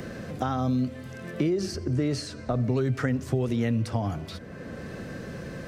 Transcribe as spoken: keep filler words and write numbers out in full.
Um, is this a blueprint for the end times?